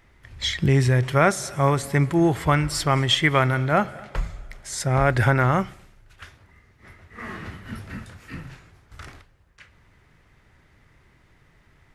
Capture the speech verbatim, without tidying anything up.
Ich lese etwas aus dem Buch von Swami Shivananda, Sadhana.